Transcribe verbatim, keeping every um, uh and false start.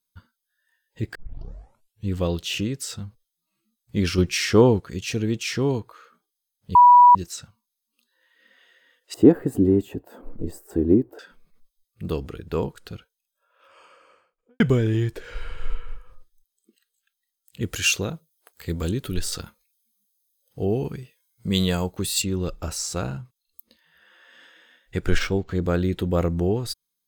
И, и волчица, и жучок, и червячок, и п***дица. Всех излечит, исцелит добрый доктор. Айболит. И пришла к Айболиту лиса. Ой, меня укусила оса. И пришел к Айболиту барбос.